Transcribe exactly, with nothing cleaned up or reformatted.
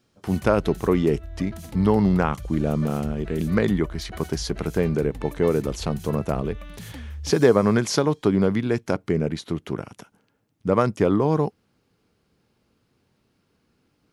puntato proietti, non un'aquila, ma era il meglio che si potesse pretendere a poche ore dal Santo Natale, sedevano nel salotto di una villetta appena ristrutturata. Davanti a loro